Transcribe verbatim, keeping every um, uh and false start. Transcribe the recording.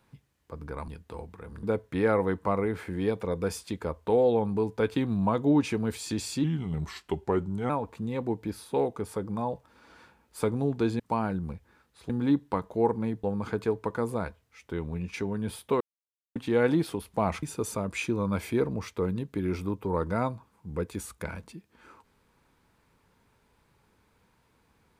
под гром недобрым. Когда первый порыв ветра достиг атолла, он был таким могучим и всесильным, что поднял к небу песок и согнал, согнул до земли пальмы. Земли покорный, словно хотел показать, что ему ничего не стоит. И Алису с Пашкой Алиса сообщила на ферму, что они переждут ураган в Батискате.